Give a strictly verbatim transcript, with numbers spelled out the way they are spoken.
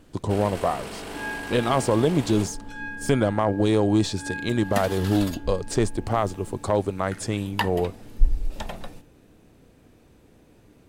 the coronavirus. And also, let me just send out my well wishes to anybody who uh, tested positive for COVID nineteen or